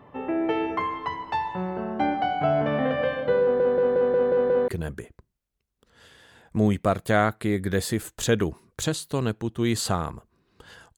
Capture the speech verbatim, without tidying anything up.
K nebi. Můj parťák je kdesi vpředu, přesto neputuji sám.